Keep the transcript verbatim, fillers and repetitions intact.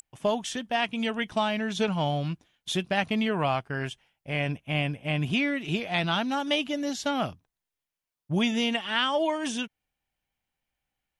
folks, sit back in your recliners at home, sit back in your rockers, and and and here here and I'm not making this up. Within hours of